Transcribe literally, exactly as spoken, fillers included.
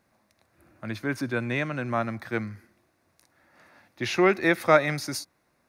Und ich will sie dir nehmen in meinem Grimm. Die Schuld Ephraims ist